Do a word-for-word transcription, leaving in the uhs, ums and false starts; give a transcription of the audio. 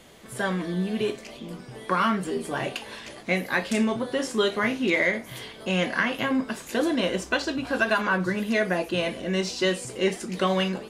some muted bronzes, like, and I came up with this look right here, and I am feeling it, especially because I got my green hair back in, and it's just, it's going